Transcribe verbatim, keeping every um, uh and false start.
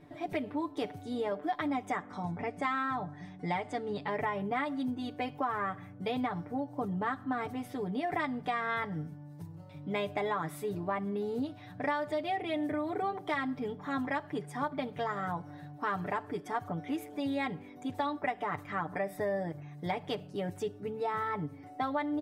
ให้เป็นผู้เก็บเกี่ยวเพื่ออาณาจักรของพระเจ้าและจะมีอะไรน่ายินดีไปกว่าได้นำผู้คนมากมายไปสู่นิรันดร์กาลในตลอดสี่วันนี้เราจะได้เรียนรู้ร่วมกันถึงความรับผิดชอบดังกล่าวความรับผิดชอบของคริสเตียนที่ต้องประกาศข่าวประเสริฐและเก็บเกี่ยวจิตวิญญาณแต่วัน